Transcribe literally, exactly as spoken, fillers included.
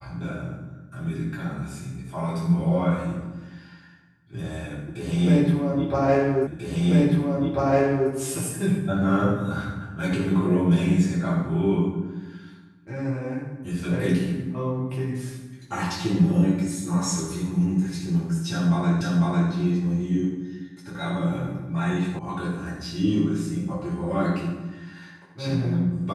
da americana, assim. Fall Out Boy, é, Bedroom Pain, Pirates, Bedroom Pain, Pirates. aham, My Chemical Romance, que acabou. Aham. Isso Arctic aqui. Monkeys. Arctic Monkeys, nossa, eu vi muito Arctic Monkeys. Tinha, bala, tinha baladinhas no Rio que tocava mais rock alternativo, assim, pop rock. Tinha Aham.